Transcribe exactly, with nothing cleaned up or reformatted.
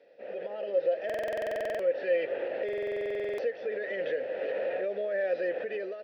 The model is a it's a six liter engine. Ilmor has a pretty